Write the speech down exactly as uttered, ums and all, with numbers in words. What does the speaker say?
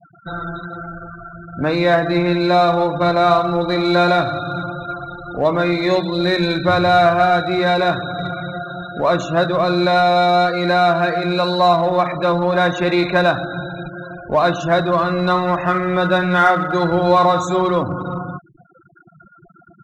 من يهده الله فلا مضل له ومن يضلل فلا هادي له، وأشهد أن لا إله إلا الله وحده لا شريك له، وأشهد أن محمدًا عبده ورسوله.